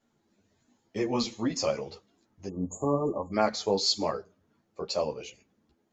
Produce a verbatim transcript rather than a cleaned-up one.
It was retitled "The Return of Maxwell Smart" for television.